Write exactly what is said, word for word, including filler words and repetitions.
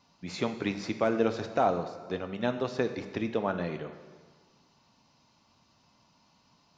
Visión principal de los estados, denominándose Distrito Maneiro.